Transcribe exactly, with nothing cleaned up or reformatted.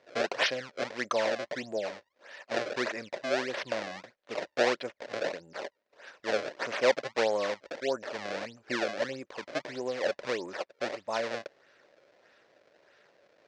affection and regard to more, and his imperious mind, the sport of passions, was susceptible of towards the man who in any particular opposed his violent